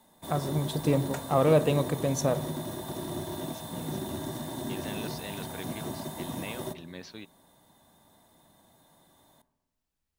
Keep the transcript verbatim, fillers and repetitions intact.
hace mucho tiempo. Ahora la tengo que pensar. Sí, sí. Piensa en los, en los prefijos, el neo, el meso y